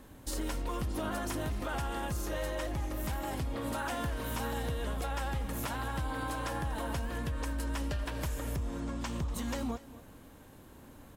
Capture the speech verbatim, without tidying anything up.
Si pour toi c'est passé, va, va, va, va. Dis-le-moi.